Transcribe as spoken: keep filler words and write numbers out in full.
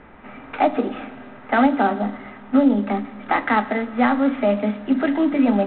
Atriz, talentosa, bonita, está cá para desejar boas festas e porque me pediu muito